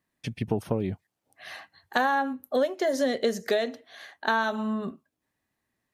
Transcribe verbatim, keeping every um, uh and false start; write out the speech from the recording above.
should people follow you? Um, LinkedIn is, is good. Um,